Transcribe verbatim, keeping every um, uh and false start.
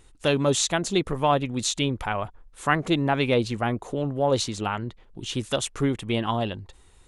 Though most scantily provided with steam power, Franklin navigated round Cornwallis's Land, which he thus proved to be an island.